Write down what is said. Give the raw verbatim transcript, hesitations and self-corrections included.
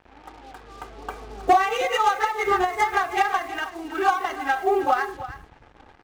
Kwa hivyo wakati tunataka vyama zinafunguliwa ama zinafungwa,